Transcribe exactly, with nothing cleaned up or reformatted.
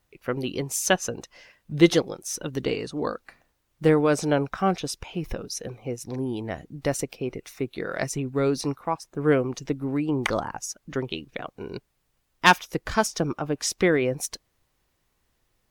from the incessant vigilance of the day's work. There was an unconscious pathos in his lean, desiccated figure as he rose and crossed the room to the green glass drinking fountain. After the custom of experienced